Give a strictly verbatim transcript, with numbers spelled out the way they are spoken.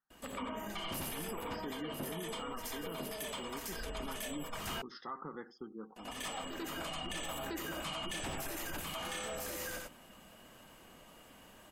Diese oszilliert ähnlich einer federischen Energie und starker Wechselwirkung.